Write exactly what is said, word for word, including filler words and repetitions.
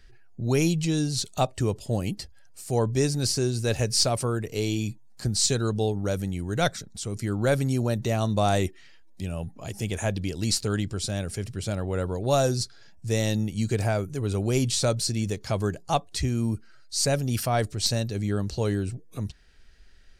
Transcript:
wages up to a point for businesses that had suffered a considerable revenue reduction. So if your revenue went down by, you know, I think it had to be at least thirty percent or fifty percent or whatever it was, then you could have, there was a wage subsidy that covered up to seventy-five percent of your employer's